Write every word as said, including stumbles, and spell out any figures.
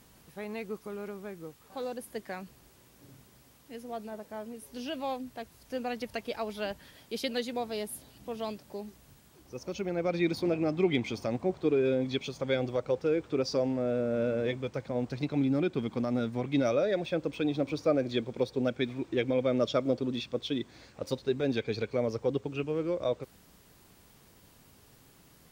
Fajnego, kolorowego. Kolorystyka. Jest ładna taka, jest żywo, tak w tym razie w takiej aurze jesienno-zimowej jest w porządku. Zaskoczył mnie najbardziej rysunek na drugim przystanku, który, gdzie przedstawiają dwa koty, które są e, jakby taką techniką linorytu wykonane w oryginale. Ja musiałem to przenieść na przystanek, gdzie po prostu najpierw jak malowałem na czarno, to ludzie się patrzyli, a co tutaj będzie, jakaś reklama zakładu pogrzebowego? A